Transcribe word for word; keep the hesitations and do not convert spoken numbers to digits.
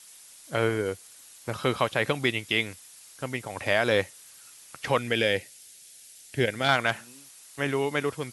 เออแล้วคือเขาใช้เครื่องบินจริงๆเครื่องบินของแท้เลยชนไปเลยเถื่อนมากนะอืมไม่รู้ไม่รู้ทุน